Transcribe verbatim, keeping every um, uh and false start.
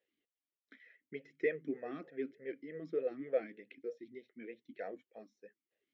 Mit Tempomat wird mir immer so langweilig, dass ich nicht mehr richtig aufpasse.